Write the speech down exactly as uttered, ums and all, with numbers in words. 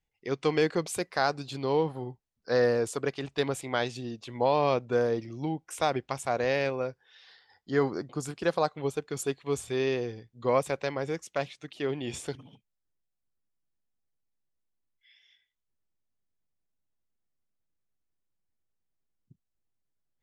Eu tô meio que obcecado de novo é, sobre aquele tema assim mais de, de moda e look, sabe? Passarela. E eu, inclusive, queria falar com você porque eu sei que você gosta e é até mais expert do que eu nisso.